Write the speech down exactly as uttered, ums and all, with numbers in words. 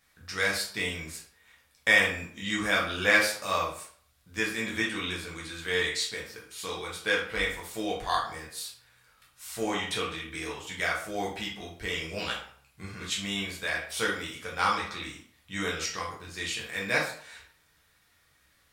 address things, and you have less of this individualism, which is very expensive. So instead of paying for four apartments, four utility bills, you got four people paying one, mm-hmm. which means that certainly economically you're in a stronger position. And that's